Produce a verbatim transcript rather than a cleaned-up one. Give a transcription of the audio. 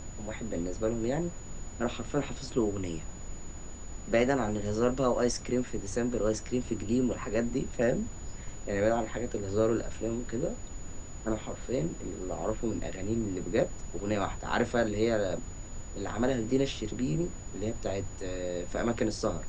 واحد بالنسبه لهم يعني، انا حرفيا حافظ له اغنيه بعيدا عن الهزار بقى، وايس كريم في ديسمبر وايس كريم في جليم والحاجات دي فاهم، يعني بعيدا عن حاجات الهزار والافلام وكده. انا حرفيا اللي اعرفه من اغانيه اللي بجد اغنيه واحده، عارفه اللي هي اللي عملها لدينا الشربيني، اللي هي بتاعت آه، في اماكن السهر.